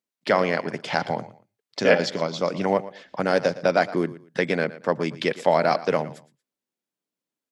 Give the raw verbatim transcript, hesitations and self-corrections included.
going out with a cap on to yeah. those guys. Like, you know what? I know that they're that good. They're going to probably get fired up that I'm